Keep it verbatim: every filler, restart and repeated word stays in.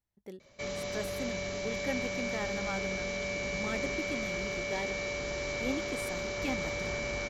ത്തിൽ സ്ട്രെസ്സിനും ഉത്കണ്ഠയ്ക്കും കാരണമാകുന്ന മടുപ്പിക്കുന്ന ഈ വികാരം എനിക്ക് സഹിക്കാൻ പറ്റില്ല.